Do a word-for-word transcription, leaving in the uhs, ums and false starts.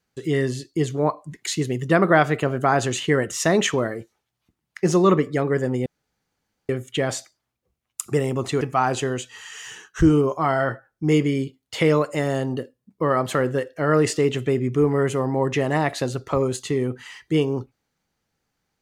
is, is one, excuse me, the demographic of advisors here at Sanctuary is a little bit younger than the, have just been able to advisors who are maybe tail end, or I'm sorry, the early stage of baby boomers or more Gen X, as opposed to being